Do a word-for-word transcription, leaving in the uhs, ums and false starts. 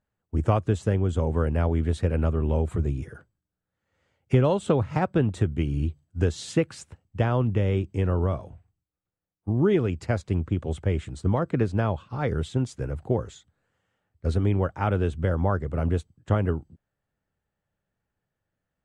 We thought this thing was over, and now we've just hit another low for the year. It also happened to be the sixth down day in a row, really testing people's patience. The market is now higher since then, of course. Doesn't mean we're out of this bear market, but I'm just trying to